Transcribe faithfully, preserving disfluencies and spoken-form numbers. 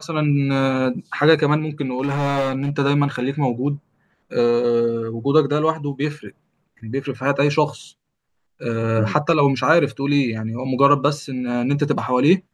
مثلا آه، حاجة كمان ممكن نقولها إن أنت دايما خليك موجود. آه، وجودك ده لوحده بيفرق، يعني بيفرق في حياة أي شخص. آه، مم. حتى لو مش عارف تقول إيه، يعني هو مجرد بس إن إن أنت تبقى حواليه